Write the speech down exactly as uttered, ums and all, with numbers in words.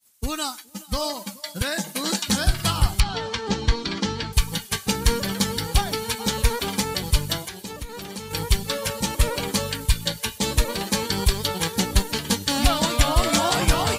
Una, dos, tres, un, tres, va. Yo, yo, yo, yo.